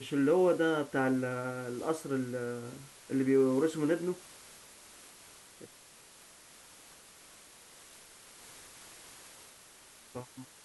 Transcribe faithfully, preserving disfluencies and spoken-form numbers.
مش اللي هو ده بتاع ال- القصر ال- اللي بيورثه من ابنه. صح.